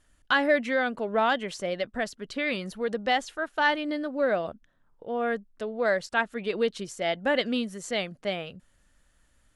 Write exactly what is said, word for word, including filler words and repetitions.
I heard your Uncle Roger say that Presbyterians were the best for fighting in the world. Or the worst, I forget which he said, but it means the same thing.